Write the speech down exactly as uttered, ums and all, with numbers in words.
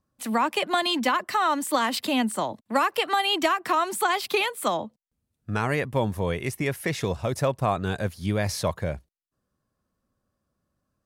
It's rocketmoney.com slash cancel. rocketmoney.com slash cancel. Marriott Bonvoy is the official hotel partner of U S Soccer.